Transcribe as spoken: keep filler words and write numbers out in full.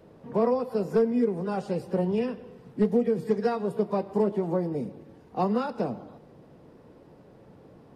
Бороться за мир в нашей стране и будем всегда выступать против войны. А НАТО